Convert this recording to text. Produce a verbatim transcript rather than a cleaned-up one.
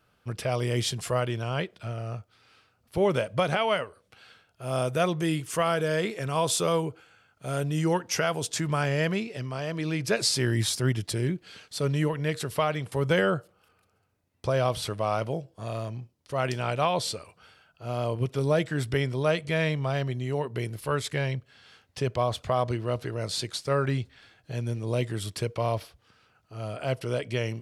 retaliation Friday night uh, for that. But however, uh, that'll be Friday, and also uh, New York travels to Miami, and Miami leads that series three to two. So New York Knicks are fighting for their playoff survival um, Friday night also. Uh, with the Lakers being the late game, Miami, New York being the first game, tip-off's probably roughly around six thirty, and then the Lakers will tip off uh, after that game